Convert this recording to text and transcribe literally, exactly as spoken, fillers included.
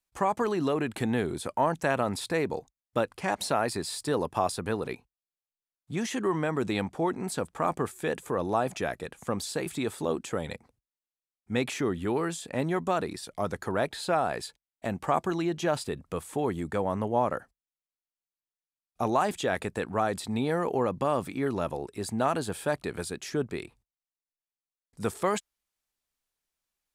Properly loaded canoes aren't that unstable, but capsize is still a possibility. You should remember the importance of proper fit for a life jacket from Safety Afloat training. Make sure yours and your buddies are the correct size and properly adjusted before you go on the water. A life jacket that rides near or above ear level is not as effective as it should be. The first